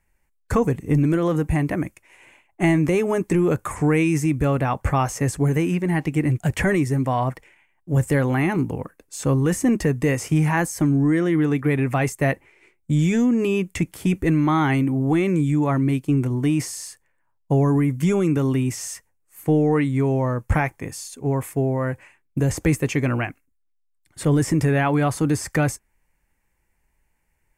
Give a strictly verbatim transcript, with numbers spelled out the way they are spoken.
COVID, in the middle of the pandemic. And they went through a crazy build out process where they even had to get attorneys involved with their landlord. So listen to this. He has some really, really great advice that you need to keep in mind when you are making the lease or reviewing the lease for your practice or for the space that you're going to rent. So listen to that. We also discuss